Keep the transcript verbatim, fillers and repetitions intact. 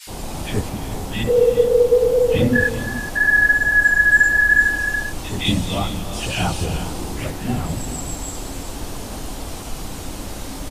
Inside to Apple right now.